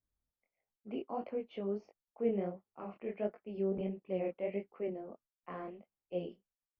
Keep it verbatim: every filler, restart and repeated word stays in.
The author chose Quinnell after rugby union player Derek Quinnell and A.